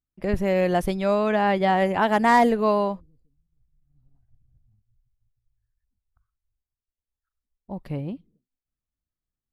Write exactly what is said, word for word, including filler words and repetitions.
Que se- la señora ya hagan algo. Ok.